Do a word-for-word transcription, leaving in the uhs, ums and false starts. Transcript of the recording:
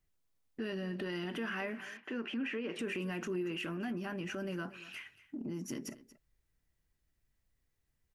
对对对，这还是这个平时也确实应该注意卫生。那你像你说那个，嗯，这这